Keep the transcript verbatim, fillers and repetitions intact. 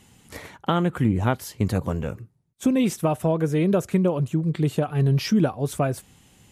Arne Klü hat Hintergründe. Zunächst war vorgesehen, dass Kinder und Jugendliche einen Schülerausweis